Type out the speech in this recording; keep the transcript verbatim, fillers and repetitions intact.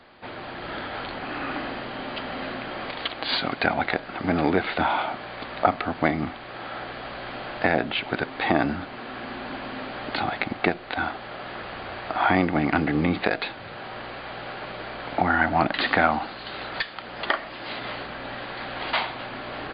So delicate. I'm going to lift the upper wing edge with a pin until I can get the hind wing underneath it where I want it to go.